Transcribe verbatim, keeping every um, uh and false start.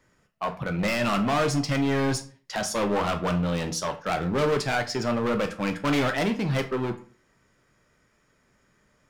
I'll put a man on Mars in ten years. Tesla will have one million self-driving robo-taxis on the road by twenty twenty, or anything Hyperloop